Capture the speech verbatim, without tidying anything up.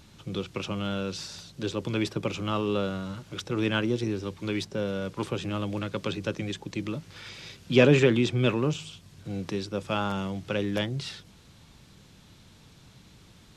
Són dues persones, des del punt de vista personal, eh, extraordinàries i des del punt de vista professional amb una capacitat indiscutible. I ara Josep Lluís Merlos, des de fa un parell d'anys,